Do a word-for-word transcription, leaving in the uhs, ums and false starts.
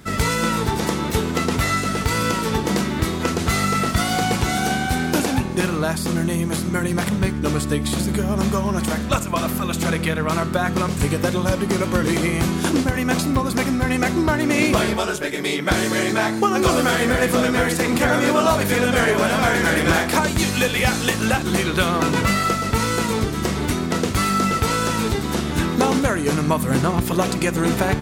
Did a lass and her name is Mary Mac. Make no mistake, she's the girl I'm gonna attract. Lots of other fellas try to get her on her back, but I'm thinking that he'll have to get a birdie. Mary Mac's mother's making Mary Mac marry me. My mother's making me marry Mary Mac. Well, I'm gonna marry Mary, for Mary's taking care of me. Well, I'll be feeling Mary when I marry Mary Mac. Hi, you lily at little at little dum. Now Mary and her mother an awful lot together, in fact.